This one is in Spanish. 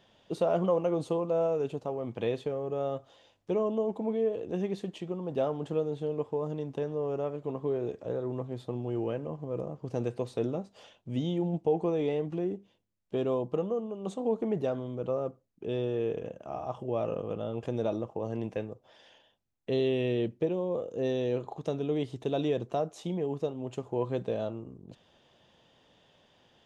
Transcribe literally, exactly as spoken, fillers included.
O sea, es una buena consola, de hecho está a buen precio ahora. Pero no, como que desde que soy chico no me llama mucho la atención los juegos de Nintendo, ¿verdad? Reconozco que hay algunos que son muy buenos, ¿verdad? Justamente estos Zeldas. Vi un poco de gameplay, pero, pero no, no, no son juegos que me llamen, ¿verdad? Eh, a, a jugar, ¿verdad? En general los juegos de Nintendo. Eh, pero eh, justamente lo que dijiste, la libertad, sí me gustan muchos juegos que te dan.